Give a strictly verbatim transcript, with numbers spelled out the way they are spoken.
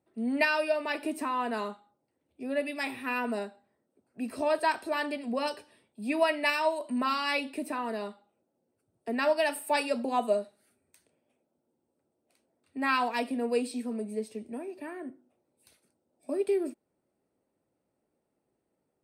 Now you're my katana. You're going to be my hammer. Because that plan didn't work, you are now my katana. And now we're going to fight your brother. Now I can erase you from existence. No, you can't. All you do is...